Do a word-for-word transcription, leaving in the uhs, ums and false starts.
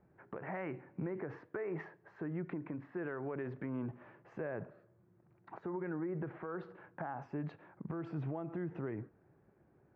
But hey, make a space so you can consider what is being said. So we're going to read the first passage, verses one through three.